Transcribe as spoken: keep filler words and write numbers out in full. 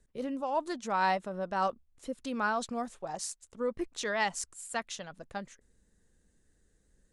It involved a drive of about fifty miles northwest through a picturesque section of the country.